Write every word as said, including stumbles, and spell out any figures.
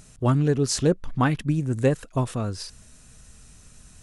One little slip might be the death of us.